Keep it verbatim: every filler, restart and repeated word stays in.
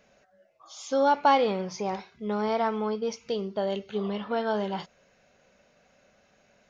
Su apariencia no era muy distinta del primer juego de la serie.